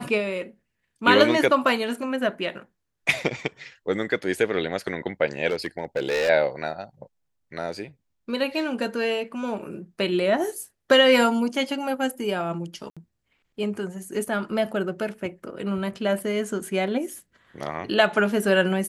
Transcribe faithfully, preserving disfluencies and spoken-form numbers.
que ver. ¿Y vos Malos mis nunca, compañeros que me sapearon. vos nunca tuviste problemas con un compañero, así como pelea o nada? ¿O nada así? Mira que nunca tuve como peleas, pero había un muchacho que me fastidiaba mucho. Y entonces esta- me acuerdo perfecto, en una clase de sociales, Ajá. la profesora no